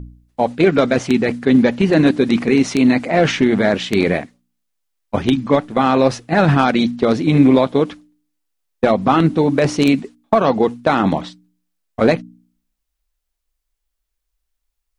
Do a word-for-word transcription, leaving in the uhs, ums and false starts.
a Példabeszédek könyve tizenötödik részének első versére. A higgadt válasz elhárítja az indulatot, de a bántó beszéd haragot támaszt. A leg